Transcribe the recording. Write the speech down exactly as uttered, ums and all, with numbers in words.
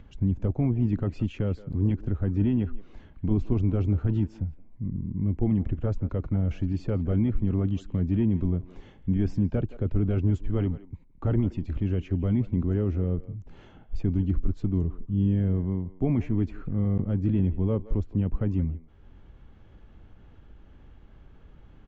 что не в таком виде, как сейчас, в некоторых отделениях было сложно даже находиться. Мы помним прекрасно, как на шестьдесят больных в неврологическом отделении было две санитарки, которые даже не успевали кормить этих лежачих больных, не говоря уже о всех других процедурах. И помощь в этих отделениях была просто необходима.